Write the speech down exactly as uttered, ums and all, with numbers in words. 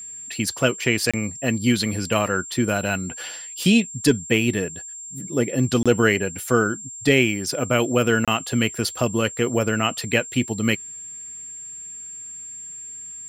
he's clout chasing and using his daughter to that end. He debated like and deliberated for days about whether or not to make this public, whether or not to get people to make